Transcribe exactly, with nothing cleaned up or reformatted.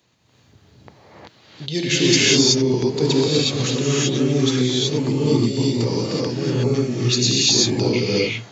Я решил сначала поболтать, потому что уже просто много дней не болтал, а там можно вместить сюда же.